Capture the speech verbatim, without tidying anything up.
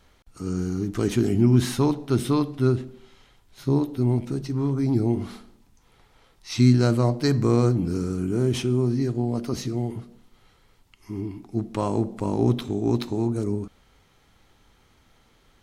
Euh, il paraît sur les genoux, saute, saute, saute mon petit bourguignon. Si la vente est bonne, les chevaux iront, attention. Ou pas, ou pas, au trop, au trop, au galop.